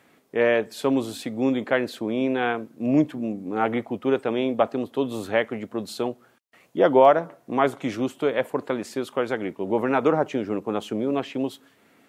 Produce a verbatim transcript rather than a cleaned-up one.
É, somos o segundo em carne suína, muito na agricultura também, batemos todos os recordes de produção. E agora, mais do que justo, é fortalecer os colégios agrícolas. O governador Ratinho Júnior, quando assumiu, nós tínhamos